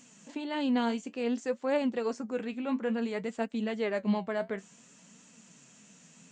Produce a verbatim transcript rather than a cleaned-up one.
Fila y nada, dice que él se fue, entregó su currículum, pero en realidad esa fila ya era como para personas